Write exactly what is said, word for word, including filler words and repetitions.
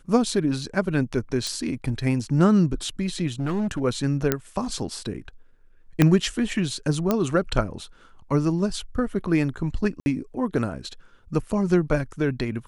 Thus it is evident that this sea contains none but species known to us in their fossil state, in which fishes as well as reptiles are the less perfectly and completely organized the farther back their date of